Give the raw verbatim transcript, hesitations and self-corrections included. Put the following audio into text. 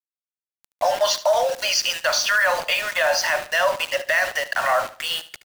Almost all these industrial areas have now been abandoned and are being